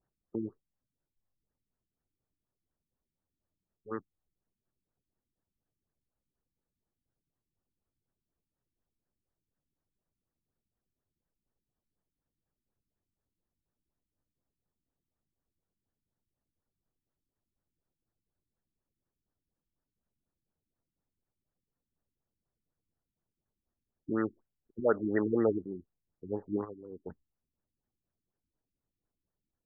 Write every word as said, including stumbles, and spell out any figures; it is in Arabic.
مم. مم. مم. لا، دي مهمة جدا. البنك دي مهمة جدا.